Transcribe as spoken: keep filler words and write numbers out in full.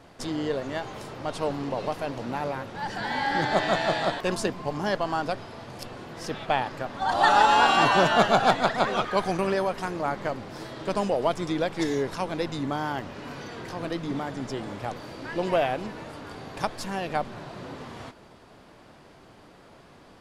จีอะไรเงี้ยมาชมบอกว่าแฟนผมน่ารักเต็มสิบผมให้ประมาณสักสิบแปดครับก็คงต้องเรียกว่าคลั่งรักครับก็ต้องบอกว่าจริงๆแล้วคือเข้ากันได้ดีมากเข้ากันได้ดีมากจริงๆครับวงแหวนครับใช่ครับ